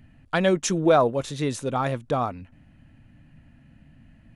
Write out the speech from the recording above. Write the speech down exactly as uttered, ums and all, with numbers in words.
I know too well what it is that I have done.